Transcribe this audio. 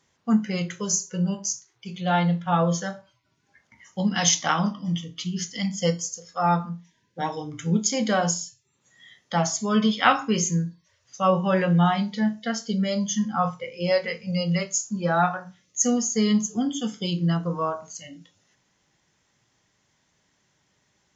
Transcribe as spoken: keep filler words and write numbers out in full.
und Petrus benutzt die kleine Pause, um erstaunt und zutiefst entsetzt zu fragen, warum tut sie das? Das wollte ich auch wissen. Frau Holle meinte, dass die Menschen auf der Erde in den letzten Jahren zusehends unzufriedener geworden sind.